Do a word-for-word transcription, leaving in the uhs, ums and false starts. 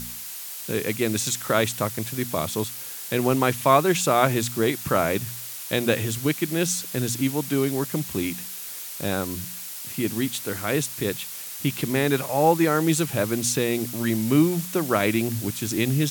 Again, this is Christ talking to the apostles. And when my Father saw his great pride and that his wickedness and his evil doing were complete, um, he had reached their highest pitch, he commanded all the armies of heaven, saying, remove the writing which is in his